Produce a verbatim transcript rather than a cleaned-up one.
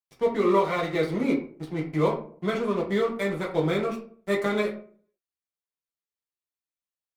στο οποίο λογαριασμοί της ΜΚΟ, μέσω των οποίων ενδεχομένως έκανε